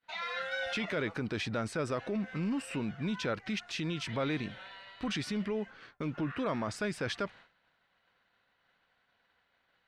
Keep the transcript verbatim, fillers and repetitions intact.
Cei care cântă și dansează acum nu sunt nici artiști și nici balerini. Pur și simplu, în cultura Masai se așteaptă